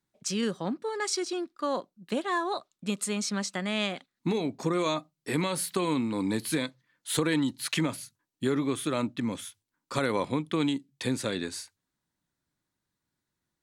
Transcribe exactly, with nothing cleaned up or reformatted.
自由奔放な主人公ベラを熱演しましたね。もうこれはエマ・ストーンの熱演、それにつきます。ヨルゴス・ランティモス、彼は本当に天才です。